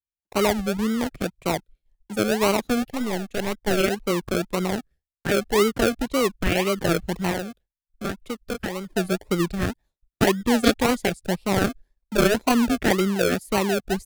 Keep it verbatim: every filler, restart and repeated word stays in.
ফলত বিভিন্ন ক্ষেত্ৰত যেনে জনসংখ্যা নিয়ন্ত্ৰণত পৰিয়াল পৰিকল্পনা আৰু পৰিকল্পিত উপায়েৰে গৰ্ভধাৰণ, মাতৃত্বকালীন সুযোগ সুবিধা, সদ্যজাতৰ স্বাস্থ্যসেৱা, বয়সন্ধিকালীন ল'ৰা ছোৱালীৰ